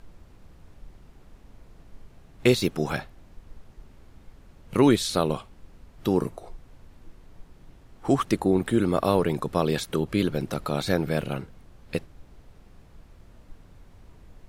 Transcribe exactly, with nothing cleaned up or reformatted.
Esipuhe. Ruissalo, Turku. Huhtikuun kylmä aurinko paljastuu pilven takaa sen verran,